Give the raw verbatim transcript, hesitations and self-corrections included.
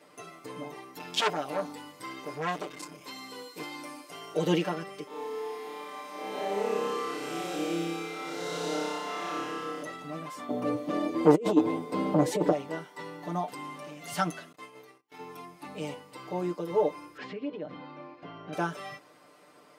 牙を抜いてですね、踊りかかって思います。ぜひこの世界がこの惨禍、えー、こういうことを防げるように、また